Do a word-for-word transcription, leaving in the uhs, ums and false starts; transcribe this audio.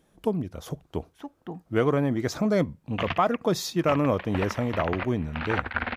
속도입니다. 속도. 속도. 왜 그러냐면 이게 상당히 뭔가 빠를 것이라는 어떤 예상이 나오고 있는데